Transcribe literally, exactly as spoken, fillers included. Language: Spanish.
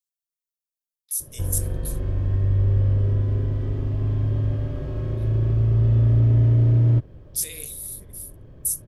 Exacto. Sí.